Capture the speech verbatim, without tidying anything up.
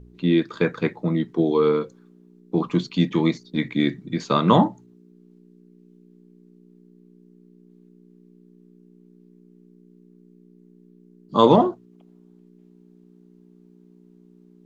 qui est très très connu pour, euh, pour tout ce qui est touristique et, et ça, non? Ah bon?